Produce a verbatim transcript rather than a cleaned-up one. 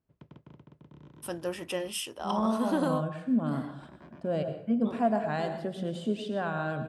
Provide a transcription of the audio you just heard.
分都是真实的哦。哦，是吗？对，那个拍的还就是叙事啊，